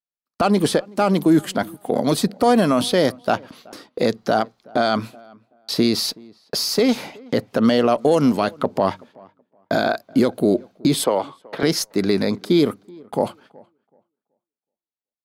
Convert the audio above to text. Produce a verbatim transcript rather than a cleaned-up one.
Tämä on, niin kuin se, tämä on niin kuin yksi näkökulma. Mutta sitten toinen on se, että, että ää, siis se, että meillä on vaikkapa ää, joku iso kristillinen kirkko,